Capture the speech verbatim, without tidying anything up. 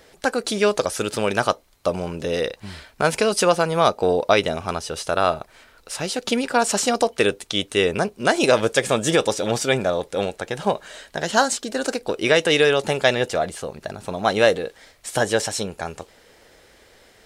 全く起業とかするつもりなかったもんで、うん、なんですけど千葉さんにまあこうアイデアの話をしたら、最初君から写真を撮ってるって聞いてな何がぶっちゃけその事業として面白いんだろうって思ったけど、なんか話聞いてると結構意外といろいろ展開の余地はありそうみたいな、そのまあいわゆるスタジオ写真館とか